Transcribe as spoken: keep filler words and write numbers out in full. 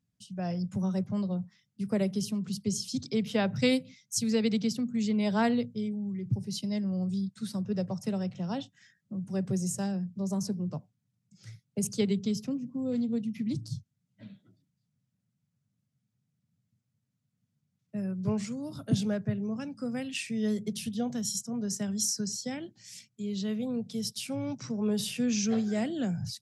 Puis, bah, il pourra répondre du coup à la question plus spécifique. Et puis après, si vous avez des questions plus générales et où les professionnels ont envie tous un peu d'apporter leur éclairage, vous pourrez poser ça dans un second temps. Est-ce qu'il y a des questions du coup au niveau du public ? Euh, bonjour, je m'appelle Maurane Koval, je suis étudiante assistante de service social et j'avais une question pour Monsieur Joyal.